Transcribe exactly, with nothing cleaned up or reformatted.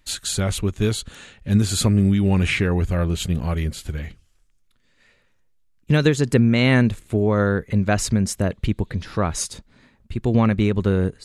success with this, and this is something we want to share with our listening audience today. You know, there's a demand for investments that people can trust. People want to be able to